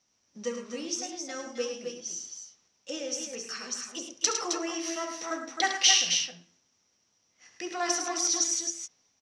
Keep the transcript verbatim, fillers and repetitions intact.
The reason no babies is because it took away from production. People are supposed to